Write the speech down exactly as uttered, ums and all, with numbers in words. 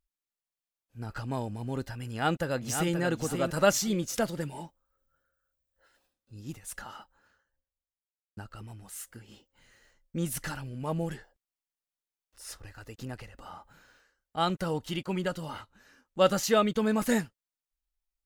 仲間を守るためにあんたが犠牲になることが正しい道だとでも？いいですか。仲間も救い、自らも守る。それができなければ、あんたを切り込みだとは私は認めません。